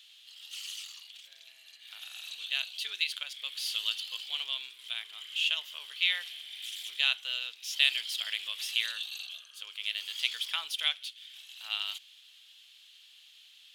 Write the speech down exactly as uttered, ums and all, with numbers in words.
Uh, we've got two of these quest books, so let's put one of them back on the shelf over here. We've got the standard starting books here, so we can get into Tinker's Construct. Uh,